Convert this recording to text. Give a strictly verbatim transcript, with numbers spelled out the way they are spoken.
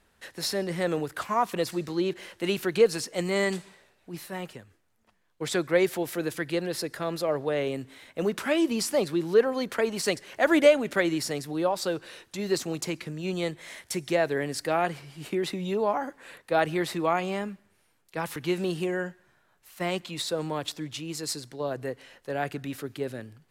the sin to him, and with confidence we believe that he forgives us, and then we thank him. We're so grateful for the forgiveness that comes our way, and, and we pray these things. We literally pray these things. Every day we pray these things, but we also do this when we take communion together, and it's God hears who you are. God hears who I am. God, forgive me here. Thank you so much through Jesus' blood that, that I could be forgiven.